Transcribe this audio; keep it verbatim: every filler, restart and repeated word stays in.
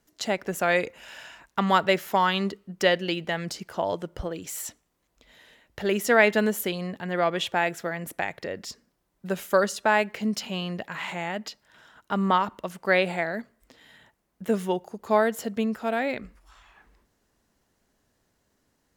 check this out. And what they found did lead them to call the police. Police arrived on the scene and the rubbish bags were inspected. The first bag contained a head, a mop of grey hair. The vocal cords had been cut out.